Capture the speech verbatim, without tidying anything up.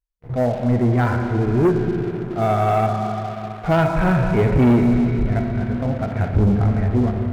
ก็ไม่ได้ยากหรือพลาดท่าเสียทีนะครับอาจจะต้องตัดขาดทุนตามแผนที่วาง